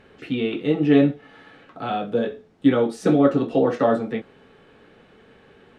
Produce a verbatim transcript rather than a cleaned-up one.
P A engine uh, that, you know, similar to the Polar Stars and things.